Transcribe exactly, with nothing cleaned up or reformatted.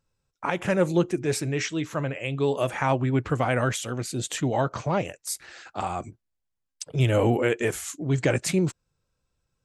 I kind of looked at this initially from an angle of how we would provide our services to our clients. Um, you know, if we've got a team